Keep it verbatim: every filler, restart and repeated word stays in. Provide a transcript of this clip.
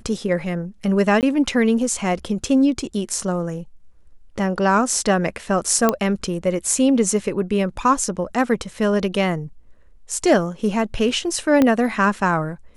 to hear him, and without even turning his head continued to eat slowly. Danglars' stomach felt so empty that it seemed as if it would be impossible ever to fill it again. Still, he had patience for another half hour,